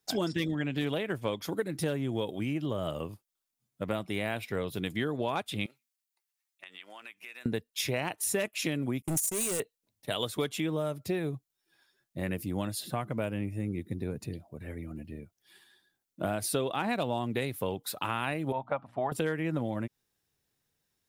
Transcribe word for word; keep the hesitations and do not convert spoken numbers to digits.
That's one thing we're going to do later, folks. We're going to tell you what we love about the Astros. And if you're watching and you want to get in the chat section, we can see it. Tell us what you love, too. And if you want us to talk about anything, you can do it, too, whatever you want to do. Uh, so I had a long day, folks. I woke up at four thirty in the morning.